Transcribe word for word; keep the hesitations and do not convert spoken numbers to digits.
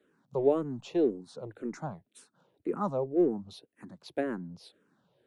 The one chills and contracts, the other warms and expands.